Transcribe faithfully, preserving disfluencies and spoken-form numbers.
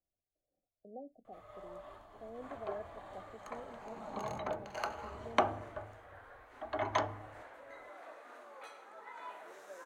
In that capacity, Cohen developed a specialty in healthcare and institutional